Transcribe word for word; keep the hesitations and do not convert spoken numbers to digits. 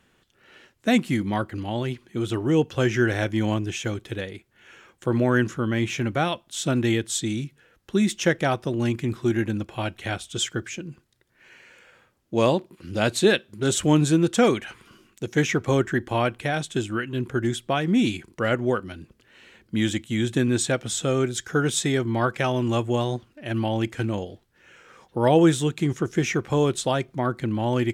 Thank you, Mark and Molly. It was a real pleasure to have you on the show today. For more information about Sunday at Sea, please check out the link included in the podcast description. Well, that's it. This one's in the tote. The Fisher Poetry Podcast is written and produced by me, Brad Wortman. Music used in this episode is courtesy of Mark Allen Lovewell and Molly Knoll. We're always looking for Fisher poets like Mark and Molly to